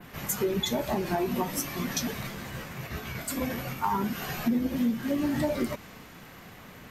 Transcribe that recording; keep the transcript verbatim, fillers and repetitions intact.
screenshot and write down screenshot. So um, when we implemented it